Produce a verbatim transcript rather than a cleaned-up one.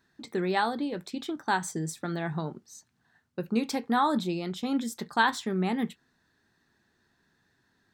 to the reality of teaching classes from their homes. With new technology and changes to classroom management,